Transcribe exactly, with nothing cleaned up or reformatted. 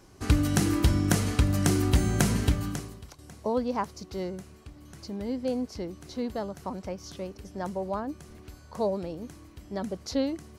All you have to do to move into two Belafonte Street is number one, call me. Number two,